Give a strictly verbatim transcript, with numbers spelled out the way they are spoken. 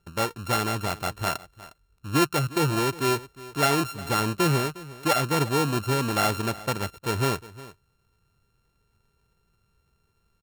جانا جاتا تھا، یہ کہتے ہوئے کہ کلائنٹس جانتے ہیں کہ اگر وہ مجھے ملازمت پر رکھتے ہیں